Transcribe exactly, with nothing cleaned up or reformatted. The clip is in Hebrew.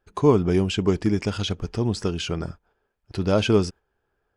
הכל ביום שבו הטיל את לחש הפטרונוס לראשונה. התודעה שלו